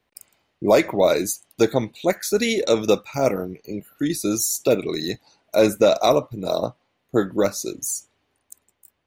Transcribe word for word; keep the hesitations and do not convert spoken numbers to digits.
Likewise, the complexity of the pattern increases steadily as the alapana progresses.